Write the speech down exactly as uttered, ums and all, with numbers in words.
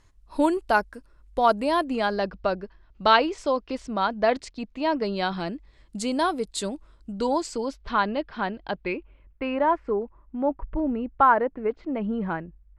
ਹੁਣ ਤੱਕ ਪੌਦਿਆਂ ਦੀਆਂ ਲਗਭਗ ਬਾਈ ਸੌ ਕਿਸਮਾਂ ਦਰਜ ਕੀਤੀਆਂ ਗਈਆਂ ਹਨ, ਜਿਨ੍ਹਾਂ ਵਿੱਚੋਂ ਦੋ ਸੌ ਸਥਾਨਕ ਹਨ ਅਤੇ ਤੇਰਾਂ ਸੌ ਮੁੱਖ ਭੂਮੀ ਭਾਰਤ ਵਿੱਚ ਨਹੀਂ ਹਨ।